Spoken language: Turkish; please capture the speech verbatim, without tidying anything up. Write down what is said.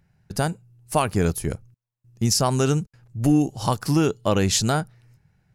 fark yaratıyor. İnsanların bu haklı arayışına